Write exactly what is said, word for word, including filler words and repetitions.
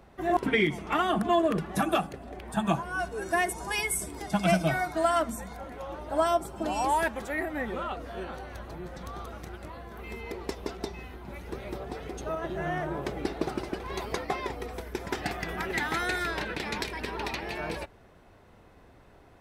Please. Ah, no, no. 장갑. 장갑. Guys, please 장갑, get 장갑. your gloves. Gloves, please. 아, 갑자기 하네.